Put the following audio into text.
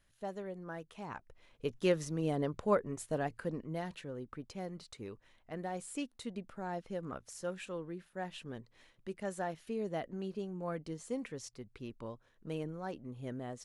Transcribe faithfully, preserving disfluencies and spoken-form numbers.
feather in my cap. It gives me an importance that I couldn't naturally pretend to, and I seek to deprive him of social refreshment because I fear that meeting more disinterested people may enlighten him as